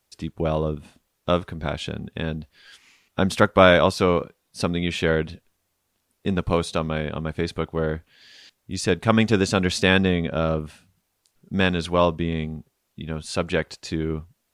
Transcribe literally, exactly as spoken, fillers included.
deep well of of compassion. And I'm struck by also something you shared in the post on my on my Facebook, where you said coming to this understanding of men as well being, you know, subject to